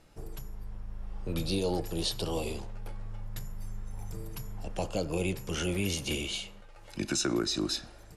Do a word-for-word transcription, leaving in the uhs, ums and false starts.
К делу пристроил. А пока, говорит, поживи здесь. И ты согласился?